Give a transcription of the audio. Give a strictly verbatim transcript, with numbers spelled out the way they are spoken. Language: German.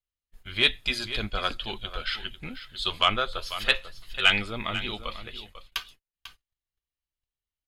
Wird diese Temperatur überschritten, so wandert das Fett langsam an die Oberfläche.